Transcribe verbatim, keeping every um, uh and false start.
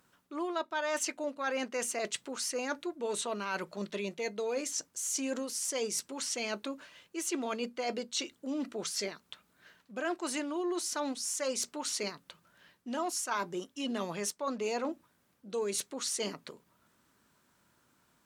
Lula aparece com quarenta e sete por cento, Bolsonaro com trinta e dois por cento, Ciro seis por cento e Simone Tebet um por cento. Brancos e nulos são seis por cento. Não sabem e não responderam dois por cento.